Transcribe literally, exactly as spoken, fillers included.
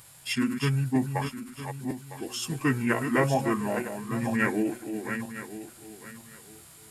Monsieur Denis Beaupin, pour soutenir l'amendement numéro vingt.